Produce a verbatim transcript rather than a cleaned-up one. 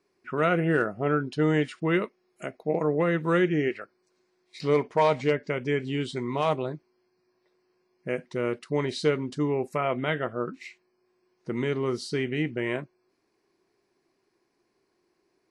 right here, one hundred two inch whip, a quarter wave radiator. It's a little project I did using modeling at uh, twenty-seven thousand two hundred five megahertz, the middle of the C V band.